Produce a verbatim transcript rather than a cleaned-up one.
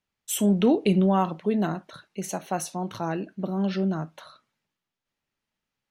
Son dos est noir brunâtre et sa face ventrale brun jaunâtre.